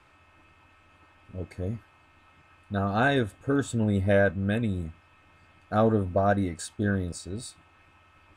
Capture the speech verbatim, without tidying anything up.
Okay. Now, I have personally had many out-of-body experiences.